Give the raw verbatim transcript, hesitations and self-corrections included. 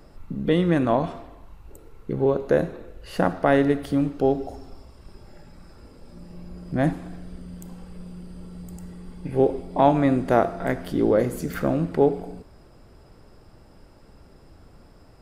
bem menor. Eu vou até chapar ele aqui um pouco, né? Vou aumentar aqui o R-cifrão um pouco.